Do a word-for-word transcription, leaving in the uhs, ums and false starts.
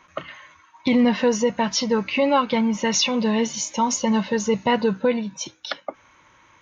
Il ne faisait partie d'aucune organisation de résistance et ne faisait pas de politique.